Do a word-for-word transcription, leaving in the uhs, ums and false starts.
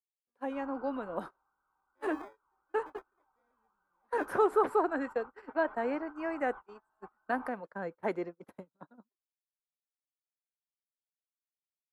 タイヤのゴムのそうそうそうなんですよ。わ、タイヤの匂いだって言いつつ、何回も嗅い嗅いでるみたいな。